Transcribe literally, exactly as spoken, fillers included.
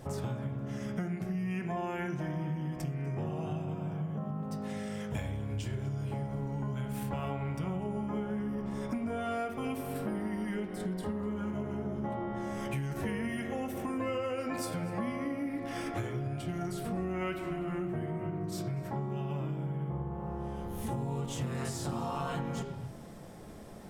time and be my leading light. Angel, you have found a way, never fear to tread. You'll be a friend to me. Angels, spread your wings and fly. Fortress on